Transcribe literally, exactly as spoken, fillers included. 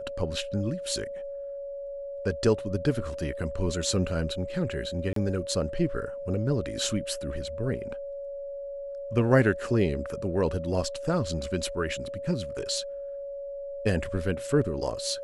published in Leipzig, that dealt with the difficulty a composer sometimes encounters in getting the notes on paper when a melody sweeps through his brain. The writer claimed that the world had lost thousands of inspirations because of this, and to prevent further loss,